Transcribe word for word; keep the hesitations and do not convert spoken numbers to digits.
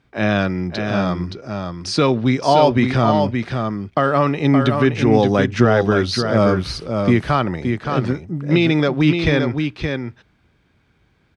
And, and um, um, so we so all become we all become our own individual, our own individual like drivers, like drivers of, of the economy. The economy, the, meaning that we meaning can that we can